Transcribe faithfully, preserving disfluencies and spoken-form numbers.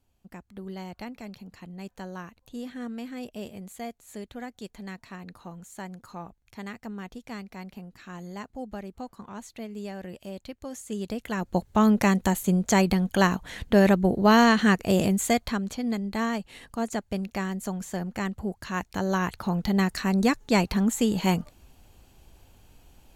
กับดูแลด้านการแข่งขันในตลาดที่ห้ามไม่ให้ เอ เอ็น ซี ซื้อธุรกิจธนาคารของ Suncorp คณะกรรมาธิการการแข่งขันและผู้บริโภคของออสเตรเลียหรือ เอ ซี ซี ซี ได้กล่าวปกป้องการตัดสินใจดังกล่าวโดยระบุว่าหาก เอ เอ็น ซี ทำเช่นนั้นได้ก็จะเป็นการส่งเสริมการผูกขาดตลาดของธนาคารยักษ์ใหญ่ทั้งสี่แห่ง